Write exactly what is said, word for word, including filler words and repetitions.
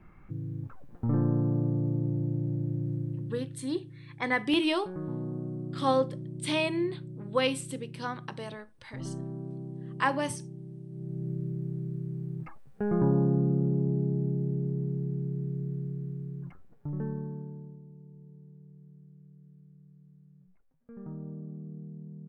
Witty, and a video called ten ways to become a better person. I was